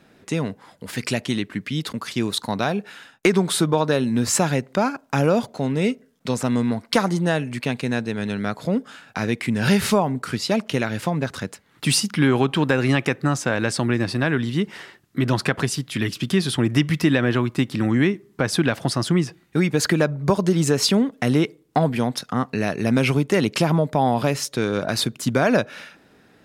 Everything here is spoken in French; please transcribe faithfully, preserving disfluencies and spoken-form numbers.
On, on fait claquer les pupitres, on crie au scandale. Et donc ce bordel ne s'arrête pas alors qu'on est dans un moment cardinal du quinquennat d'Emmanuel Macron avec une réforme cruciale qui est la réforme des retraites. Tu cites le retour d'Adrien Quatennens à l'Assemblée nationale, Olivier. Mais dans ce cas précis, tu l'as expliqué, ce sont les députés de la majorité qui l'ont hué, pas ceux de la France insoumise. Oui, parce que la bordélisation, elle est ambiante. Hein. La, la majorité, elle est clairement pas en reste à ce petit bal.